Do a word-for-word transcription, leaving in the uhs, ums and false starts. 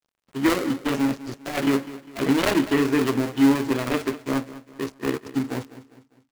y yo y que es necesario alinear y que es de los motivos de la recepción de este impuesto.